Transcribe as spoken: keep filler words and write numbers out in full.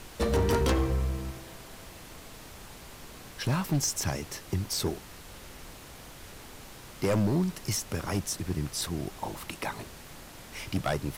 Schlafenszeit im Zoo. Der Mond ist bereits über dem Zoo aufgegangen. Die beiden